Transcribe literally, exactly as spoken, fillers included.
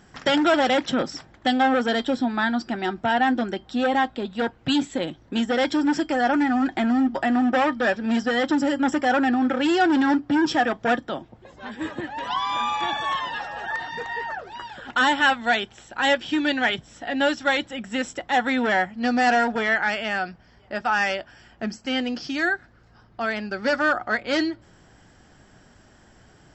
Tengo derechos. Tengo los derechos humanos que me amparan donde quiera que yo pise. Mis derechos no se quedaron en un, en un, en un border. Mis derechos no se quedaron en un río ni en un pinche aeropuerto. I have rights. I have human rights. And those rights exist everywhere, no matter where I am. If I am standing here or in the river or in